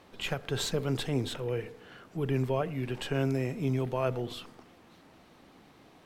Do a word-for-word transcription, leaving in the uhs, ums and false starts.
chapter seventeen, so I would invite you to turn there in your Bibles.